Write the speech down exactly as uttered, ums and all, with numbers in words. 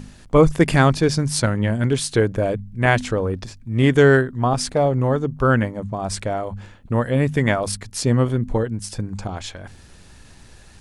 Both the Countess and Sonia understood that, naturally, neither Moscow nor the burning of Moscow nor anything else could seem of importance to Natasha.